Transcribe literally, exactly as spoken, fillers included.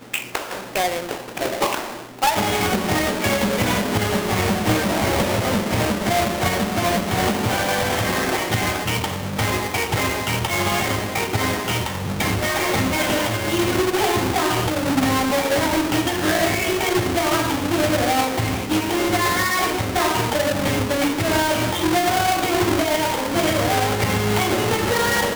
Karen.